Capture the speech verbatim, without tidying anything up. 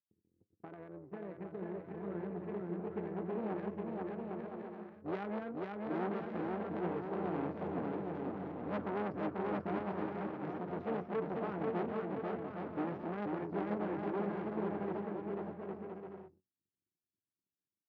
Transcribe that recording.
Para garantizar el ejército de los hombres indígenas y hablan, y hablan, y hablan, no podemos ser como las instituciones preocupantes y estimadas por el gobierno de